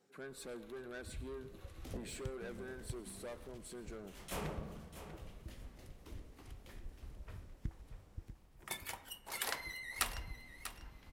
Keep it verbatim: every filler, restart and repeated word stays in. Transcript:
Prince has been rescued. He showed evidence of Stockholm Syndrome.